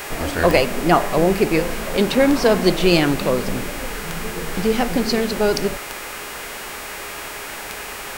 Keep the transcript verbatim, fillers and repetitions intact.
Okay, no, I won't keep you. In terms of the G M closing, do you have concerns about the